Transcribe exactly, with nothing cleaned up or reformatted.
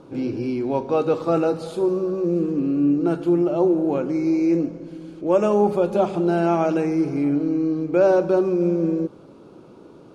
به وقد خلت سنة الأولين ولو فتحنا عليهم بابا